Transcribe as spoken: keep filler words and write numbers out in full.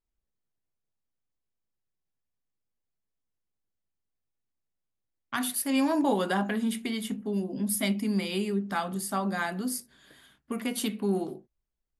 Acho que seria uma boa. Dá pra gente pedir, tipo, um cento e meio e tal de salgados. Porque, tipo,